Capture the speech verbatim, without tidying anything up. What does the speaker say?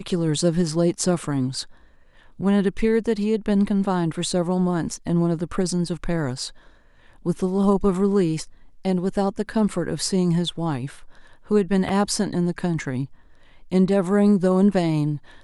particulars of his late sufferings. When it appeared that he had been confined for several months in one of the prisons of Paris, with little hope of release and without the comfort of seeing his wife, who had been absent in the country, endeavoring, though in vain,